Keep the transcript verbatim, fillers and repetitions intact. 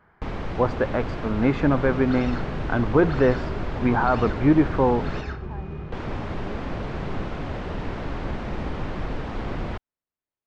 What's the explanation of every name? And with this, we have a beautiful